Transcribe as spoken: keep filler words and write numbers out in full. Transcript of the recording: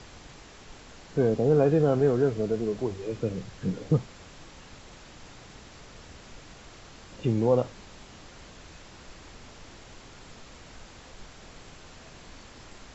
对，感觉来这边没有任何的这个过节氛围，挺多的。